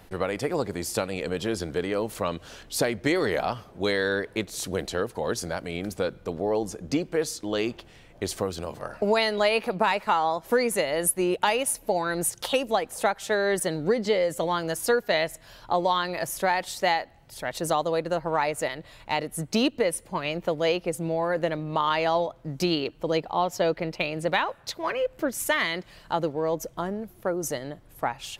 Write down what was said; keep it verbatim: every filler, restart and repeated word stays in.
Everybody, take a look at these stunning images and video from Siberia, where it's winter, of course, and that means that the world's deepest lake is frozen over. When Lake Baikal freezes, the ice forms cave-like structures and ridges along the surface along a stretch that stretches all the way to the horizon. At its deepest point, the lake is more than a mile deep. The lake also contains about twenty percent of the world's unfrozen fresh